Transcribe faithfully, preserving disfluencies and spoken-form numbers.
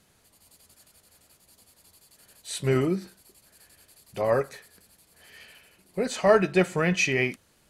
smooth, dark, but it's hard to differentiate